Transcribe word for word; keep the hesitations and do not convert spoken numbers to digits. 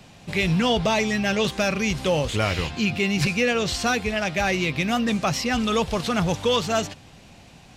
Que no bailen a los perritos. Claro. Y que ni siquiera los saquen a la calle, que no anden paseándolos por zonas boscosas.